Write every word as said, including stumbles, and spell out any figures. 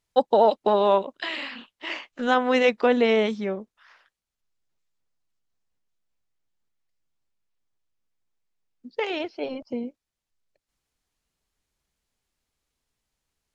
Está muy de colegio. Sí, sí, sí.